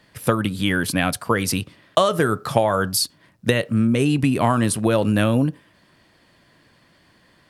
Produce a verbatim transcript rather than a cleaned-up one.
thirty years now. It's crazy. Other cards that maybe aren't as well known.